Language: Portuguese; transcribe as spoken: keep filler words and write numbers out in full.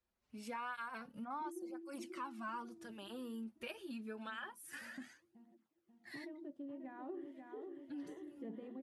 Já, nossa, já corri de cavalo também, terrível, mas Caramba, que legal, legal. Já tem